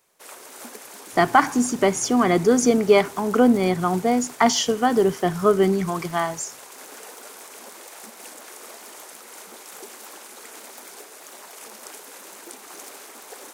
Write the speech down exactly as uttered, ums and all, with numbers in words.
Sa participation à la deuxième guerre anglo-néerlandaise acheva de le faire revenir en grâce.